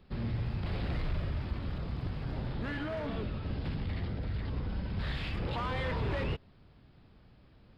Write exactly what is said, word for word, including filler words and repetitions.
Reload! Fire stick!